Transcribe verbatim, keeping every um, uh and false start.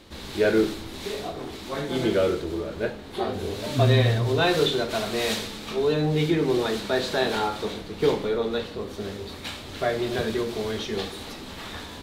やる意味があるところだね。やっぱね、同い年だからね、応援できるものはいっぱいしたいなと思って、今日もいろんな人をつないでいっぱいみんなでりょうくん応援しようって。